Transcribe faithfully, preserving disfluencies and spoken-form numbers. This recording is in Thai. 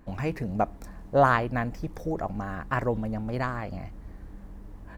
ให้ถึงแบบลายนั้นที่พูดออกมาอารมณ์มันยังไม่ได้ไง